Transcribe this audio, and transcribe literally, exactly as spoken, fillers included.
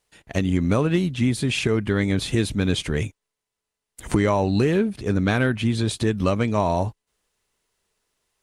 and humility Jesus showed during his, his ministry. If we all lived in the manner Jesus did, loving all,